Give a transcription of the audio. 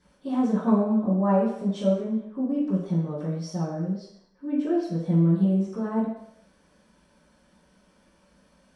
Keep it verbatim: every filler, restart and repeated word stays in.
He has a home, a wife, and children who weep with him over his sorrows, who rejoice with him when he is glad.